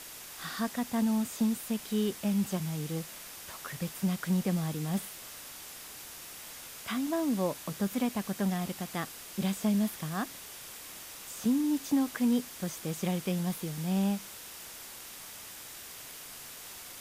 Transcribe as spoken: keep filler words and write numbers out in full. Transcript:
母方の親戚縁者がいる特別な国でもあります。台湾を訪れたことがある方いらっしゃいますか？親日の国として知られていますよね。